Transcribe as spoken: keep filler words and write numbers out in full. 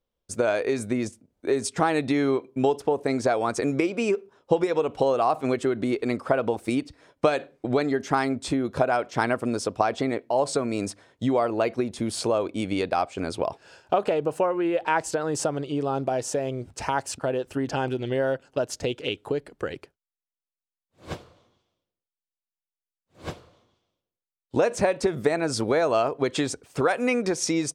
the is these is trying to do multiple things at once, and maybe he'll be able to pull it off, in which it would be an incredible feat. But when you're trying to cut out China from the supply chain, it also means you are likely to slow E V adoption as well. Okay, before we accidentally summon Elon by saying tax credit three times in the mirror, let's take a quick break. Let's head to Venezuela, which is threatening to seize